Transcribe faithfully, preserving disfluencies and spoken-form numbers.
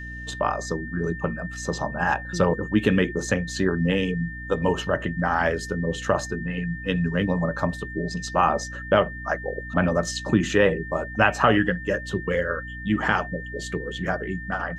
spot. So we really put an emphasis on that. So if we can make the Saint Cyr name the most recognized and most trusted name in New England when it comes to pools and spas, that would be my goal. I know that's cliche, but that's how you're going to get to where you have multiple stores. You have eight, nine,